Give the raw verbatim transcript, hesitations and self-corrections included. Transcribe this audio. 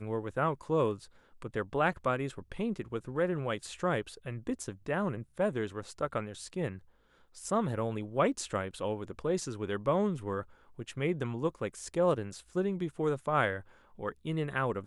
were without clothes, but their black bodies were painted with red and white stripes, and bits of down and feathers were stuck on their skin. Some had only white stripes all over the places where their bones were, which made them look like skeletons flitting before the fire, or in and out of